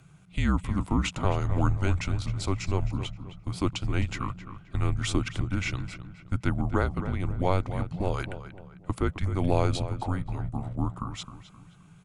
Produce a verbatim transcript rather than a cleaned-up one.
Here, for the first time, were inventions in such numbers, of such a nature, and under such conditions, that they were rapidly and widely applied, affecting the lives of a great number of workers.